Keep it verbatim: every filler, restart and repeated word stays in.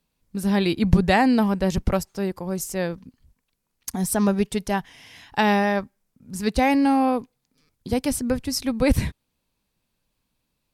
взагалі і буденного, навіть просто якогось самовідчуття. Е, звичайно, як я себе вчусь любити?